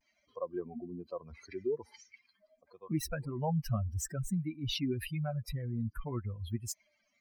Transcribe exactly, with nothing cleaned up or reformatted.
We spent a long time discussing the issue of humanitarian corridors. We just